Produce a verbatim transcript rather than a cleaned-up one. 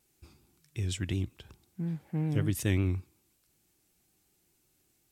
is redeemed. Mm-hmm. Everything